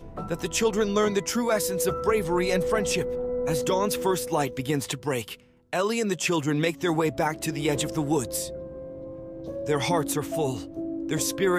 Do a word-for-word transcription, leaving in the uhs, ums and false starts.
that the children learn the true essence of bravery and friendship. As dawn's first light begins to break, Ellie and the children make their way back to the edge of the woods. Their hearts are full, their spirits